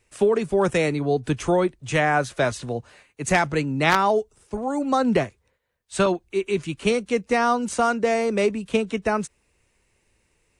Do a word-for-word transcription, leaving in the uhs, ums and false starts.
forty-fourth Annual Detroit Jazz Festival. It's happening now through Monday. So if you can't get down Sunday, maybe you can't get down